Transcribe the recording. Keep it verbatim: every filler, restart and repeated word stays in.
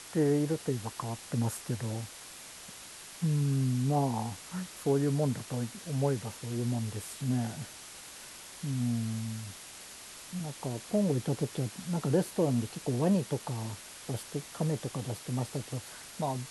ているといえば変わってますけど、うん、まあ、そういうもんだと思えばそういうもんですしね。うん、なんか、コンゴ行った時は、なんかレストランで結構ワニとか出して、カメとか出してましたけど、まあ、